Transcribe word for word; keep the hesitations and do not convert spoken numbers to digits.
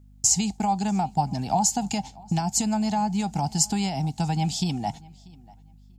svih programa podneli ostavke, nacionalni radio protestuje emitovanjem himne.